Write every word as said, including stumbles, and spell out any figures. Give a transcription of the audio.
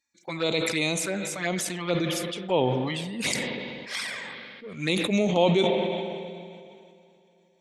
Quando eu era criança, sonhava em ser jogador de futebol. Hoje, nem como hobby eu